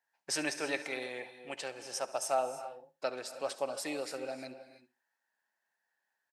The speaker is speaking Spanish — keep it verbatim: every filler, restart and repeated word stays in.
Es una historia que muchas veces ha pasado, tal vez tú has conocido seguramente.